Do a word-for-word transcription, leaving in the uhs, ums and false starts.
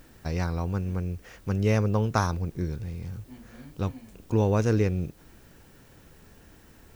หลายอย่างแล้วมันมันมันแย่มันต้องตามคนอื่นอะไรอย่างเงี้ยครับเรากลัวว่าจะเรียน